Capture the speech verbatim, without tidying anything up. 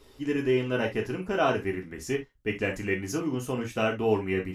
bilgileri de yayınlanarak yatırım kararı verilmesi beklentilerinize uygun sonuçlar doğurmayabilir.